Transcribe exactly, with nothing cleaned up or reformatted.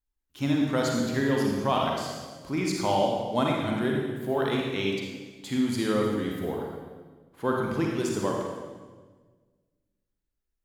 Canon Press Materials and Products, please call one eight hundred, four eight eight, two zero three four. For a complete list of our